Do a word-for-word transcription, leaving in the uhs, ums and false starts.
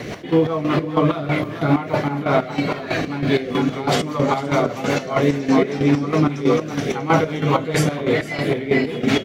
ఎక్కువగా ఉండడం వల్ల టమాటా పంట మనకి మన రాష్ట్రంలో బాగా పడింది. దీనివల్ల మనకి టమాటా రేటు ఒకేసారి పెరిగింది.